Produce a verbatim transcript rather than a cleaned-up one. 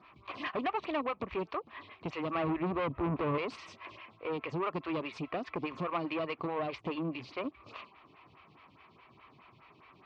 Hay una página web, por cierto, que se llama Euribor punto es, eh, que seguro que tú ya visitas, que te informa al día de cómo va este índice.